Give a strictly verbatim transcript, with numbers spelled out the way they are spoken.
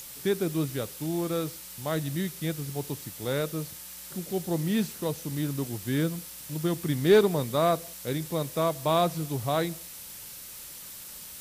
setenta e duas viaturas, mais de mil e quinhentas motocicletas. Um compromisso que eu assumi no meu governo, no meu primeiro mandato, era implantar bases do raio